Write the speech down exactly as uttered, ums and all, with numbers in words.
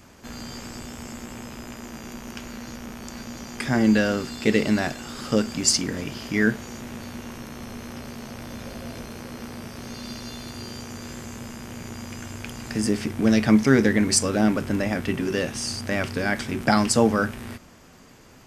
kind of get it in that hook you see right here. Because if when they come through, they're going to be slowed down, but then they have to do this. They have to actually bounce over